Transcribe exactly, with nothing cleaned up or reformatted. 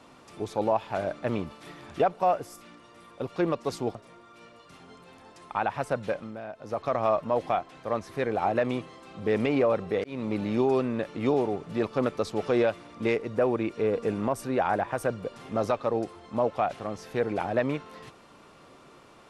وصلاح امين. يبقى القيمه التسويقيه على حسب ما ذكرها موقع ترانسفير العالمي ب مئة وأربعين مليون يورو، دي القيمه التسويقيه للدوري المصري على حسب ما ذكروا موقع ترانسفير العالمي.